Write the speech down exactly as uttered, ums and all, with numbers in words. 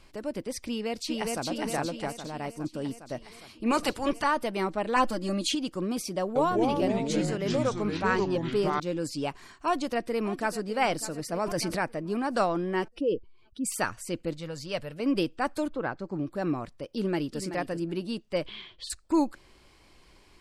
Potete scriverci a sabato giallo chiocciola rai punto it. In molte puntate abbiamo parlato di omicidi commessi da uomini che hanno ucciso le loro compagne per gelosia. Oggi tratteremo un caso diverso. Questa volta si tratta di una donna che, chissà se per gelosia, per vendetta, ha torturato comunque a morte il marito. Si tratta di Brigitte Skog.